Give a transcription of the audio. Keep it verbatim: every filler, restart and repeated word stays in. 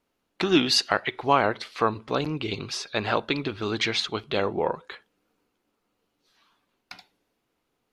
Clues are acquired from playing games and helping the villagers with their work.